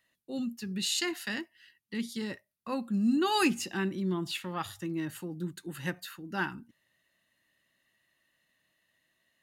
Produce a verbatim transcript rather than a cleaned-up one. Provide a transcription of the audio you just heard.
om te beseffen dat je ook nooit aan iemands verwachtingen voldoet of hebt voldaan.